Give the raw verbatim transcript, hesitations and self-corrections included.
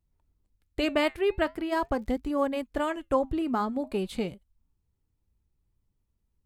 તે બૅટરી પ્રક્રિયા પદ્ધતિઓને ત્રણ ટોપલીમાં મૂકે છે.